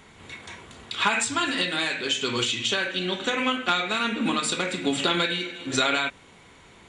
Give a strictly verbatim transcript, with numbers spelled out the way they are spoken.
حتما عنایت داشته باشید. شاید این نکته رو من قبلا هم به مناسبتی گفتم ولی ضرر